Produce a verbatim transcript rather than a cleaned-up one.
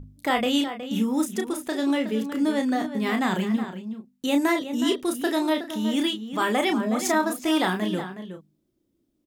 കടയിൽ യൂസ്ഡ് പുസ്തകങ്ങൾ വിൽക്കുന്നുവെന്ന് ഞാൻ അറിഞ്ഞു. എന്നാൽ ഈ പുസ്തകങ്ങൾ കീറി വളരെ മോശാവസ്ഥയിലാണല്ലോ.